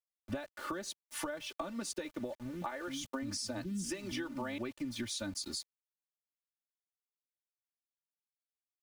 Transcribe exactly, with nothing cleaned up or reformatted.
That crisp, fresh, unmistakable Irish Spring scent zings your brain, wakens your senses.